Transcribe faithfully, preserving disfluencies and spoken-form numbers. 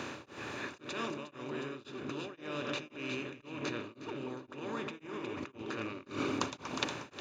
The town motto is Gloria Tibi Dulcem, or Glory to You, Dulcem.